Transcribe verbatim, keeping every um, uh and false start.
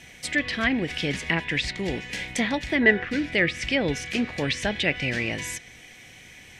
extra time with kids after school to help them improve their skills in core subject areas.